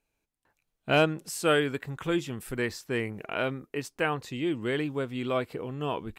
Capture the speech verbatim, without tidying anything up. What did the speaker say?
Um, so the conclusion for this thing, um, it's down to you really, whether you like it or not,